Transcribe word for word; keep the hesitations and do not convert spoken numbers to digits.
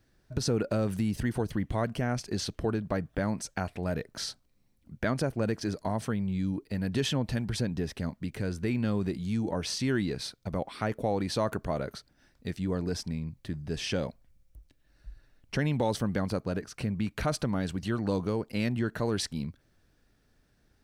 Episode of the three forty-three podcast is supported by Bounce Athletics. Bounce Athletics is offering you an additional ten percent discount because they know that you are serious about high-quality soccer products if you are listening to this show. Training balls from Bounce Athletics can be customized with your logo and your color scheme.